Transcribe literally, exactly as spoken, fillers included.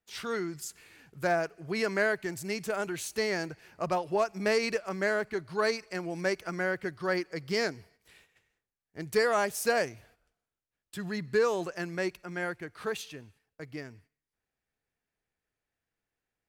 truths that we Americans need to understand about what made America great and will make America great again. And dare I say, to rebuild and make America Christian again.